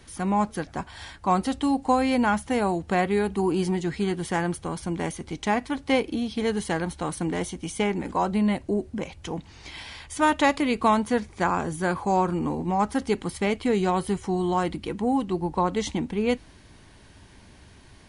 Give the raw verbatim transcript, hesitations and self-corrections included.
sa Mozarta, koncertu koji je nastajao u periodu između hiljadu sedamsto osamdeset četvrte. i hiljadu sedamsto osamdeset sedme. godine u Beču. Sva četiri koncerta za hornu Mozart je posvetio Jozefu Lloyd Gebu, dugogodišnjem prijatelju